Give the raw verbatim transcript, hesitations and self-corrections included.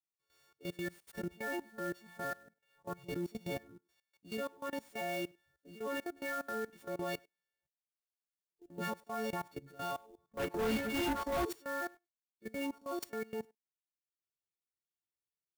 It's compared versus her, or him to him. You don't want to say, you want to compare her to like, how far you have to go. Like, when you're getting closer, you're getting closer,